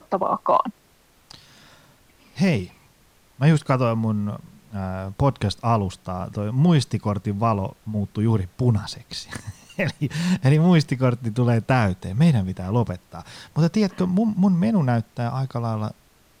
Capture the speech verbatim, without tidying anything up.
toivottavaakaan. Hei, mä just katsoin mun äh, podcast-alustaa, toi muistikortin valo muuttui juuri punaiseksi. eli, eli muistikortti tulee täyteen, meidän pitää lopettaa. Mutta tiedätkö, mun, mun menu näyttää aika lailla